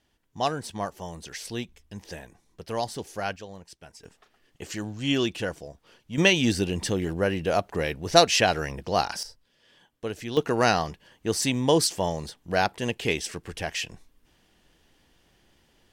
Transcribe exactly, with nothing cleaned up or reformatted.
Modern smartphones are sleek and thin, but they're also fragile and expensive. If you're really careful, you may use it until you're ready to upgrade without shattering the glass. But if you look around, you'll see most phones wrapped in a case for protection.